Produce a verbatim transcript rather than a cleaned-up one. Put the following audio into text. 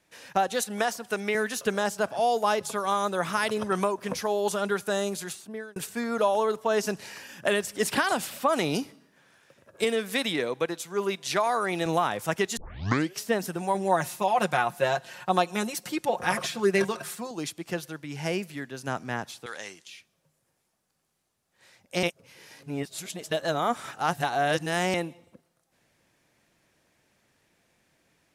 Uh, just messing up the mirror, just to mess it up. All lights are on. They're hiding remote controls under things. They're smearing food all over the place. And, and it's, it's kind of funny in a video, but it's really jarring in life. Like, it just makes sense. And the more and more I thought about that, I'm like, man, these people actually, they look foolish because their behavior does not match their age. And, and